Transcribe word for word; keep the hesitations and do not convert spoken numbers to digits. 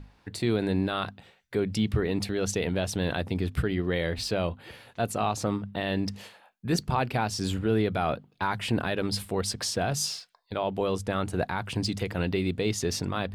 or two and then not go deeper into real estate investment, I think is pretty rare. So that's awesome. And this podcast is really about action items for success. It all boils down to the actions you take on a daily basis, in my